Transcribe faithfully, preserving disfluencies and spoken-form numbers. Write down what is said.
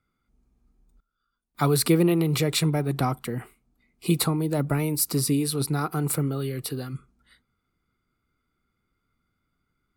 I was given an injection by the doctor. He told me that Bryant's disease was not unfamiliar to them.